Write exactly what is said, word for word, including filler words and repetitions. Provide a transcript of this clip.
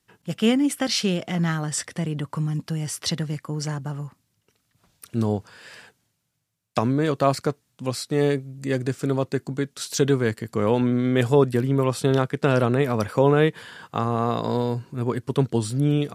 Jaký je nejstarší nález, který dokumentuje středověkou zábavu? No, tam je otázka vlastně, jak definovat jakoby středověk. Jako jo. My ho dělíme vlastně nějaký ten ranej a vrcholnej, a, nebo i potom pozdní,